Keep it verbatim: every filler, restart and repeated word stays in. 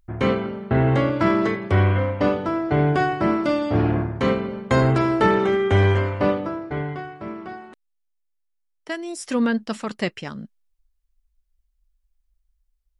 Ten instrument to fortepian.